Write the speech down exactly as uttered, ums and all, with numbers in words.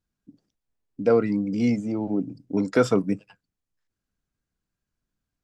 دوري انجليزي وال- والقصص دي.